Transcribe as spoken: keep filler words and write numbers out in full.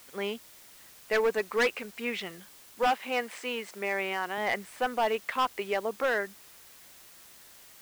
There was a great confusion. Rough hands seized Mariana, and somebody caught the yellow bird.